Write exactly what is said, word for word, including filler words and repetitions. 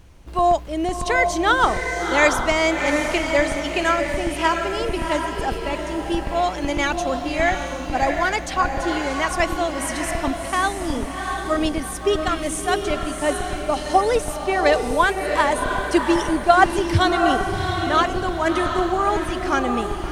People in this church know there's been and you can, there's economic things happening because it's affecting people in the natural here, but I want to talk to you, and that's why I feel it was just compelling for me to speak on this subject, because the Holy Spirit wants us to be in God's economy, not in the wonder of the world's economy.